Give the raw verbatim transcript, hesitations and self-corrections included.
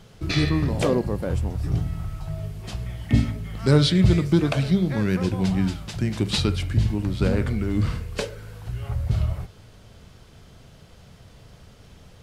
Total professionals. There's even a bit of humor in it when you think of such people as Agnew.